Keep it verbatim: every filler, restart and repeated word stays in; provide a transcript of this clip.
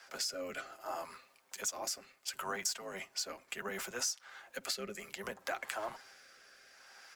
episode. Um, it's awesome. It's a great story. So get ready for this episode of the engearment dot com.